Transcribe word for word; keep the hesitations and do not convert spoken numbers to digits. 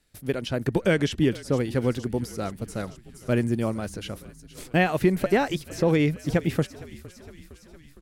wird anscheinend gebu- äh, gespielt. Sorry, ich wollte gebumst sagen, Verzeihung. Bei den Seniorenmeisterschaften. Naja, auf jeden Fall, ja, ich, sorry, ich habe mich verstanden.